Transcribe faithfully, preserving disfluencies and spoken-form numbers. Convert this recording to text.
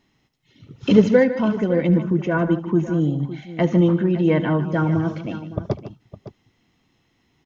It is very popular in the Punjabi cuisine as an ingredient of dal makhani.